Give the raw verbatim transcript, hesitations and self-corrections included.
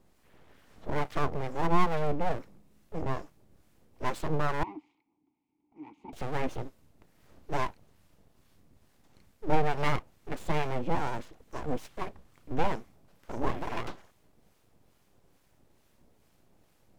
What's up with what I want to do? You know, like somebody else in a situation that maybe not the same as yours, but respect them for what they are.